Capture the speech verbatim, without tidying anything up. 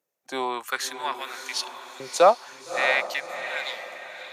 του περσινού αγώνα της Μούτσα. Ε, και